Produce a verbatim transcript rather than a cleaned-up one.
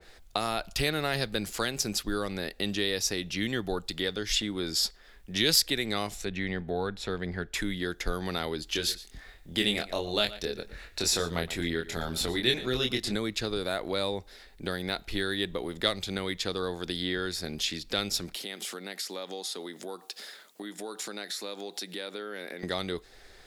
Uh, Tan and I have been friends since we were on the N J S A junior board together. She was just getting off the junior board, serving her two-year term when I was just getting elected to serve my two-year term. So we didn't really get to know each other that well during that period, but we've gotten to know each other over the years, and she's done some camps for Next Level, so we've worked we've worked for Next Level together and, and gone to